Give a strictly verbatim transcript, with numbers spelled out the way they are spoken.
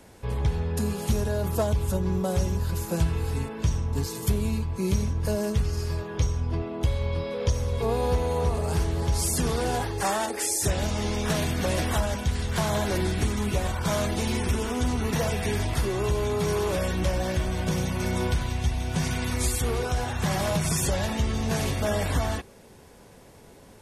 Die Here wat vir my geveg het, dis wie hy is. Oh, so ek sing met my hart, halleluja, aan die roerige koning. So ek sing met my hart.